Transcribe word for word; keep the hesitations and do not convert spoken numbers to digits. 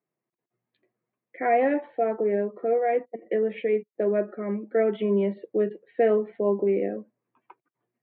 Kaya Foglio co-writes and illustrates the webcomic "Girl Genius" with Phil Foglio.